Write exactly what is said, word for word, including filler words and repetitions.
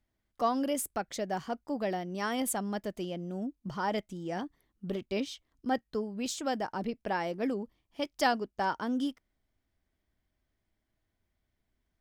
ಕಾಂಗ್ರೆಸ್ ಪಕ್ಷದ ಹಕ್ಕುಗಳ ನ್ಯಾಯಸಮ್ಮತತೆಯನ್ನು ಭಾರತೀಯ, ಬ್ರಿಟಿಷ್ ಮತ್ತು ವಿಶ್ವದ ಅಭಿಪ್ರಾಯಗಳು ಹೆಚ್ಚಾಗುತ್ತಾ ಅಂಗೀ